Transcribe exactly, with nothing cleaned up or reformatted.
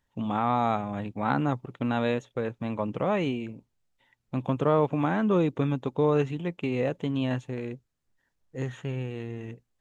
fumaba marihuana, porque una vez pues me encontró y me encontró fumando y pues me tocó decirle que ya tenía ese, ese,